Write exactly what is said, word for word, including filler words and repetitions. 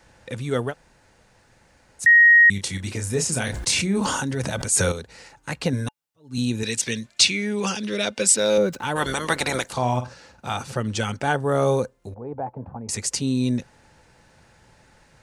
If you are YouTube, because this is our two hundredth episode. I cannot believe that it's been two hundred episodes. I remember getting the call uh, from Jon Favreau way back in twenty sixteen.